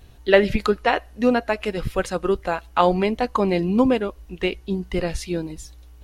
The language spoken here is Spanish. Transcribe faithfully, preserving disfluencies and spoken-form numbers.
La dificultad de un ataque de fuerza bruta aumenta con el número de iteraciones.